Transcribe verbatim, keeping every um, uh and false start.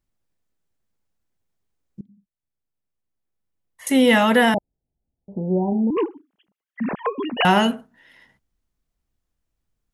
Sí, ahora estudiando.